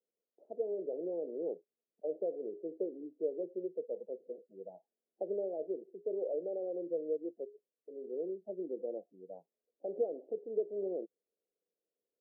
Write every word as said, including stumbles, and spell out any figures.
화병을 명령한 이후 러시아군이 실제 이 지역을 진입했을 때부터 시작했습니다. 하지만 아직 실제로 얼마나 많은 병력이 배치되는지는 확인되지 않았습니다. 한편 푸틴 대통령은